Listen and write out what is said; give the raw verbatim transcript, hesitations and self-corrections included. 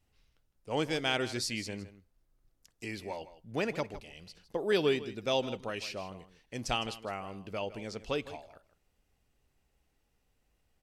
The only thing that matters this season is, well, win a couple games, but really the development of Bryce Young and Thomas Brown developing as a play caller.